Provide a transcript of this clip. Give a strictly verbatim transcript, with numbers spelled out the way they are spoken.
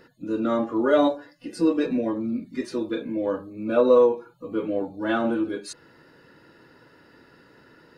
The nonpareil gets a little bit more, gets a little bit more mellow, a little bit more rounded, a bit.